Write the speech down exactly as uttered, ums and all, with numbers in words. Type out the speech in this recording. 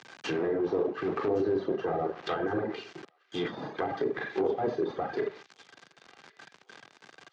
The main resultatory causes, which are dynamic, use static, or isostatic.